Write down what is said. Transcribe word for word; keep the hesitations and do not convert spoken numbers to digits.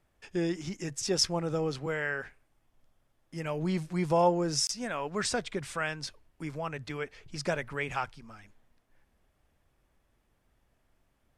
it's just one of those where, you know, we've we've always, you know, we're such good friends. We want to do it. He's got a great hockey mind.